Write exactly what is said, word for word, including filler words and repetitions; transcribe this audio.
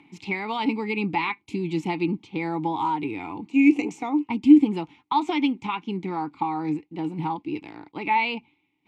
It's terrible. I think we're getting back to just having terrible audio. Do you think so? I do think so. Also, I think talking through our cars doesn't help either. Like, I